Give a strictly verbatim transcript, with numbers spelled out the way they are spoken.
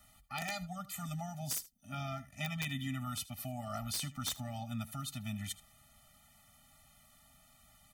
I have worked for the Marvel's uh, animated universe before. I was Super Skrull in the first Avengers.